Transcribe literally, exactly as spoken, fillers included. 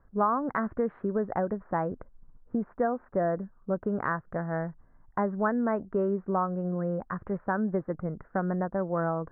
Long after she was out of sight, he still stood, looking after her, as one might gaze longingly after some visitant from another world.